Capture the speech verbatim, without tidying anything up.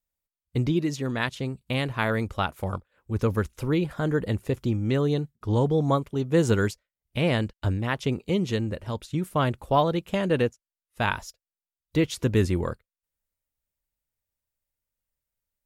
Indeed is your matching and hiring platform with over three hundred fifty million global monthly visitors and a matching engine that helps you find quality candidates fast. Ditch the busy work.